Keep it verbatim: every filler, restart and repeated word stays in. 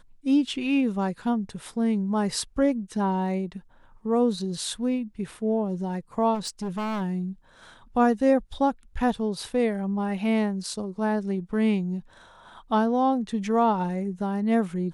Each eve I come to fling my sprig-dyed roses sweet before thy cross divine. By their plucked petals fair my hands so gladly bring, I long to dry thine every